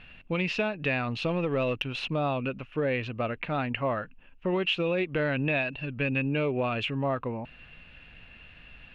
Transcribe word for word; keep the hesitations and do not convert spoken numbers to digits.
When he sat down, some of the relatives smiled at the phrase about a kind heart, for which the late baronet had been in no wise remarkable.